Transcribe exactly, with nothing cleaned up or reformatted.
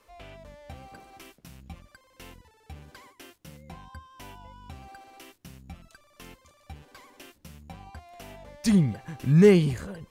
tien, negen,